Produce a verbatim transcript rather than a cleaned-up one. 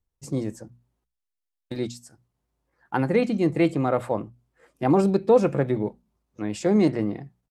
снизится, увеличится. А на третий день третий марафон. Я, может быть, тоже пробегу, но еще медленнее.